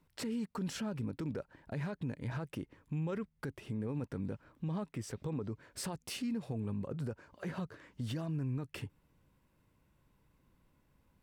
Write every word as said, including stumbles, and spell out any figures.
ꯆꯍꯤ ꯀꯨꯟꯊ꯭ꯔꯥꯒꯤ ꯃꯇꯨꯡꯗ ꯑꯩꯍꯥꯛꯅ ꯑꯩꯍꯥꯛꯀꯤ ꯃꯔꯨꯞꯀ ꯊꯦꯡꯅꯕ ꯃꯇꯝꯗ ꯃꯍꯥꯛꯀꯤ ꯁꯛꯐꯝ ꯑꯗꯨ ꯁꯥꯊꯤꯅ ꯍꯣꯡꯂꯝꯕ ꯑꯗꯨꯗ ꯑꯩꯍꯥꯛ ꯌꯥꯝꯅ ꯉꯛꯈꯤ ꯫